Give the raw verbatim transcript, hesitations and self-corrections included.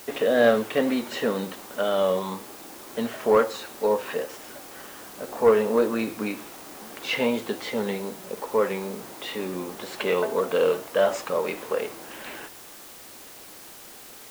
um, can be tuned um, in fourths or fifths. According, we, we, we change the tuning according to the scale or the Dazka we play.